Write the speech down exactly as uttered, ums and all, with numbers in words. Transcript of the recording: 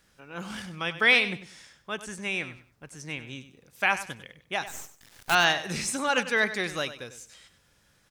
I don't know. My brain. What's his name? What's his name? He Fassbender. Yes. Uh, there's a lot of directors like this.